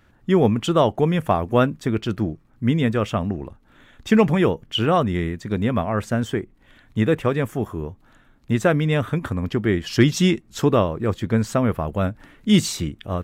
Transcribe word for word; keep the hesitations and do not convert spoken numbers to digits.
因为我们知道国民法官这个制度明年就要上路了。听众朋友，只要你这个年满二十三岁，你的条件符合，你在明年很可能就被随机抽到要去跟三位法官一起啊